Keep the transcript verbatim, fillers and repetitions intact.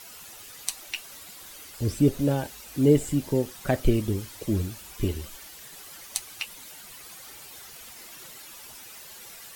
Osiepna ne siko katedo kuon pile.